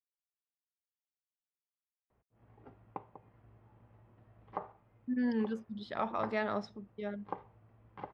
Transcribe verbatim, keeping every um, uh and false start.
Hm, das würde ich auch au gern ausprobieren.